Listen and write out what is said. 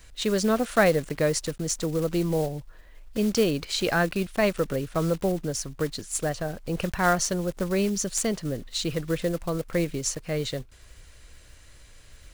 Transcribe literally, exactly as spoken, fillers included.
She was not afraid of the ghost of Mister Willoughby Maule. Indeed, she argued favourably from the baldness of Bridget's letter, in comparison with the reams of sentiment she had written upon the previous occasion.